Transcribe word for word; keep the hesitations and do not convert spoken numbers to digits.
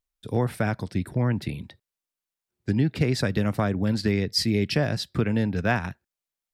or faculty quarantined. The new case identified Wednesday at C H S put an end to that,